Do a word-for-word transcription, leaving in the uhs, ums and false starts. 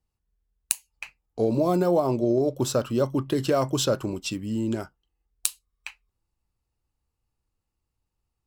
Omwana wange owookusatu yakutte kyakusatu mu kibiina.